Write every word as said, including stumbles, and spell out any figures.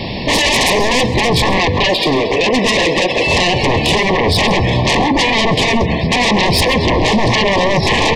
I'm not answering my question yet, but every day I get a call from a kid or something. Are you going on, Ken? No, I'm not safe. I haven't had it all the time.